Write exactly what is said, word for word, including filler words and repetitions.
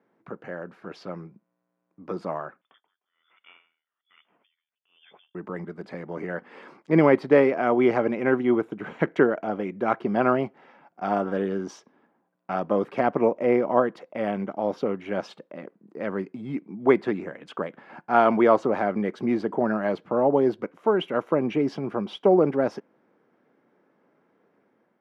prepared for some bizarre we bring to the table here. Anyway, today uh, we have an interview with the director of a documentary uh, that is uh, both capital A art and also just every... You, wait till you hear it. It's great. Um, we also have Nick's Music Corner as per always, but first, our friend Jason from Stolen Dress